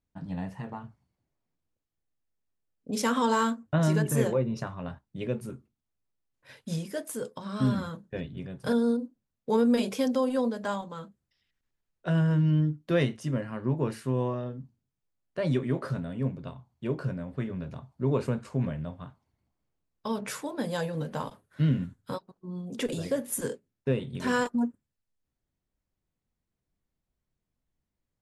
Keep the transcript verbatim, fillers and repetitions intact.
啊，你来猜吧。你想好啦？几个嗯，对，我字？已经想好了，一个字。一个字。嗯，哇，对，一个字。嗯，我们每天都用得到吗？嗯，对，基本上如果说，但有有可能用不到，有可能会用得到。如果说出门的话，哦，出门要用得到。嗯，嗯，就一个对字。对，一个字。它